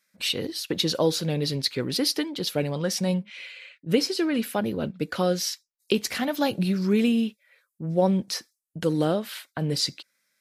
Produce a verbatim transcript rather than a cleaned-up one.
anxious, which is also known as insecure resistant, just for anyone listening. This is a really funny one because it's kind of like you really want the love and the security